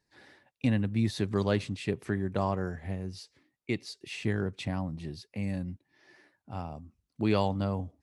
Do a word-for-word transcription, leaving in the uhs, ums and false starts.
in an abusive relationship for your daughter has its share of challenges. And um, we all know